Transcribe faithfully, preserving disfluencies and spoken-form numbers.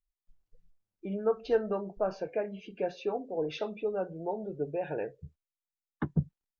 Il n'obtient donc pas sa qualification pour les championnats du monde de Berlin.